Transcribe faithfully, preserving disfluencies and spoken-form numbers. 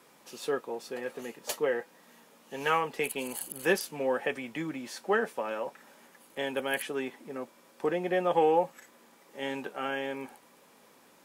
It's a circle, so you have to make it square. And now I'm taking this more heavy-duty square file, and I'm actually, you know, putting it in the hole, and I'm